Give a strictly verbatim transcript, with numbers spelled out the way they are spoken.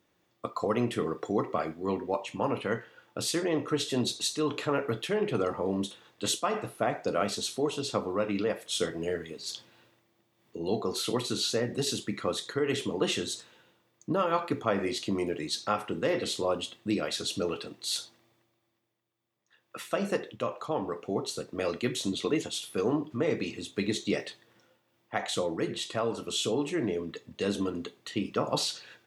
According to a report by World Watch Monitor, Assyrian Christians still cannot return to their homes despite the fact that ISIS forces have already left certain areas. Local sources said this is because Kurdish militias now occupy these communities after they dislodged the ISIS militants. Faith It dot com reports that Mel Gibson's latest film may be his biggest yet. Hacksaw Ridge tells of a soldier named Desmond T. Doss